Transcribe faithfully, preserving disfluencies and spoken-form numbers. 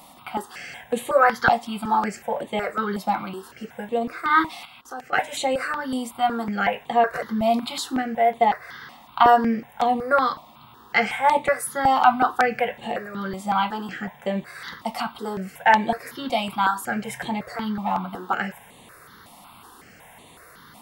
because before I started to use them I always thought that rollers weren't really for people with long hair, so I thought I'd just show you how I use them and like how I put them in. Just remember that um, I'm not a hairdresser, I'm not very good at putting the rollers in. I've only had them a couple of, um, like a few days now, so I'm just kind of playing around with them, but I've